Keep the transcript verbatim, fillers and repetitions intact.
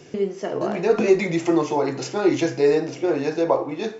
then we never do anything different also what if the smell is just there then the smell is just there but we just